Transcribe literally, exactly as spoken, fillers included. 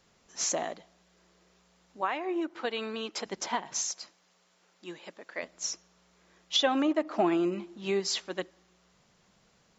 said, "Why are you putting me to the test, you hypocrites? Show me the coin used for the